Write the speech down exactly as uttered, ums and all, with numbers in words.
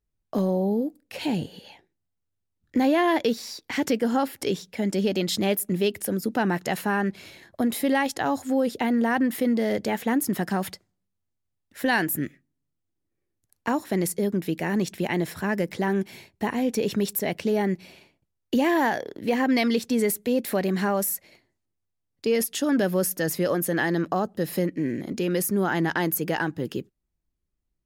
Okay. Naja, ich hatte gehofft, ich könnte hier den schnellsten Weg zum Supermarkt erfahren und vielleicht auch, wo ich einen Laden finde, der Pflanzen verkauft. Pflanzen. Auch wenn es irgendwie gar nicht wie eine Frage klang, beeilte ich mich zu erklären, ja, wir haben nämlich dieses Beet vor dem Haus. Dir ist schon bewusst, dass wir uns in einem Ort befinden, in dem es nur eine einzige Ampel gibt.